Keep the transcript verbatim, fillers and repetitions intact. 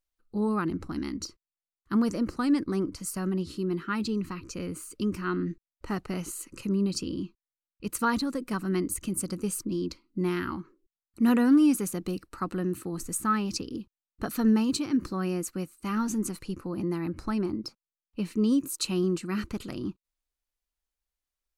or unemployment. And with employment linked to so many human hygiene factors, income, purpose, community, it's vital that governments consider this need now. Not only is this a big problem for society, but for major employers with thousands of people in their employment, if needs change rapidly,